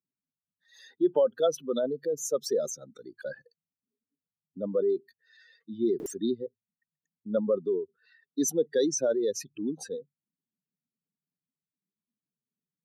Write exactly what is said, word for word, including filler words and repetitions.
یہ pod cost بنانے کا سب سے آسان طریقہ ہے۔ نمبر ایک، یہ فری ہے۔ نمبر دو، اس میں کئی سارے ایسے ٹولز ہیں